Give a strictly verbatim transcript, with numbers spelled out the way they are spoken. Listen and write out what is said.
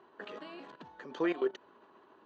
complete with